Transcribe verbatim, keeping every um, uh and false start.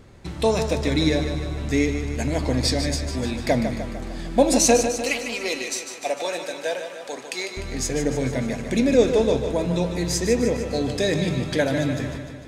toda esta teoría de las nuevas conexiones o el cambio. Vamos a hacer tres niveles para poder entender por qué el cerebro puede cambiar. Primero de todo, cuando el cerebro, o ustedes mismos claramente,